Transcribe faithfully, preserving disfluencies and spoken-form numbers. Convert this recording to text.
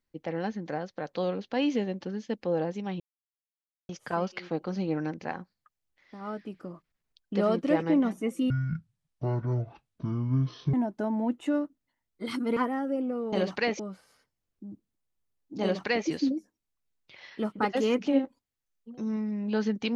quitaron las entradas para todos los países, entonces te podrás imaginar el caos que Sí, fue conseguir una entrada. caótico. Lo otro es que no Definitivamente. sé si Para ustedes, se notó mucho la cara de los, De los precios, de de los los precios. precios. Los Vieras que paquetes. mm, lo sentimos